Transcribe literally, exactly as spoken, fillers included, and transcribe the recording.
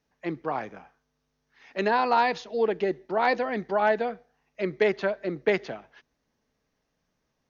and brighter. And our lives ought to get brighter and brighter and better and better.